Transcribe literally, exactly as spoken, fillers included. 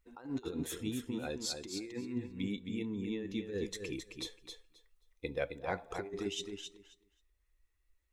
anderen Frieden als den, wie ihn mir die Welt gibt. In der Bergpredigt